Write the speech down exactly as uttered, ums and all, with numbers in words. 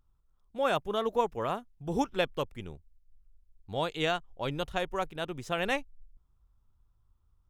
মই আপোনালোকৰ পৰা বহুত লেপটপ কিনোঁ। মই এয়া অন্য ঠাইৰ পৰা কিনাটো বিচাৰেনে?